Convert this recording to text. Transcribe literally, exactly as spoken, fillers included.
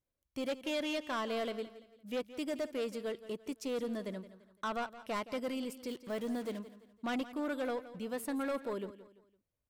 തിരക്കേറിയ കാലയളവിൽ വ്യക്തിഗത പേജുകൾ എത്തിച്ചേരുന്നതിനും അവ കാറ്റഗറി ലിസ്റ്റിൽ വരുന്നതിനും മണിക്കൂറുകളോ ദിവസങ്ങളോ പോലും